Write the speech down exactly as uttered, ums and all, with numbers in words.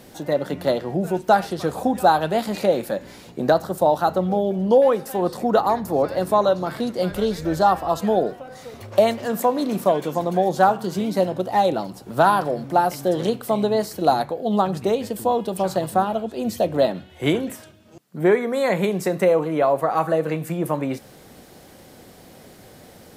het hebben gekregen hoeveel tasjes er goed waren weggegeven. In dat geval gaat de mol nooit voor het goede antwoord en vallen Margriet en Chris dus af als mol. En een familiefoto van de mol zou te zien zijn op het eiland. Waarom plaatste Rick van de Westerlaken onlangs deze foto van zijn vader op Instagram? Hint? Wil je meer hints en theorieën over aflevering vier van Wie is...